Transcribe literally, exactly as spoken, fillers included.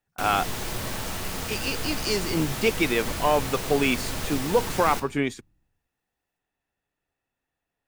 Uh, it, it is indicative of the police to look for opportunities to